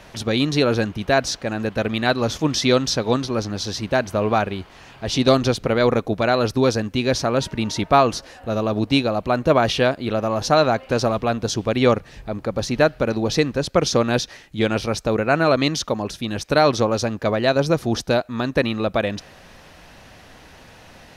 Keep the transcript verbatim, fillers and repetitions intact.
els veïns i les entitats que n'han determinat les funcions segons les necessitats del barri. Així doncs, es preveu recuperar les dues antigues sales principals, la de la botiga a la planta baixa i la de la sala d'actes a la planta superior, amb capacitat per a dues-centes persones i on es restauraran elements com els finestrals o les encavallades de fusta, mantenint l'aparença.